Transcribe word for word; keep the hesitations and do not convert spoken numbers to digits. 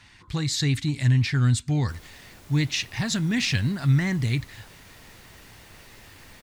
Workplace Safety and Insurance Board, which has a mission, a mandate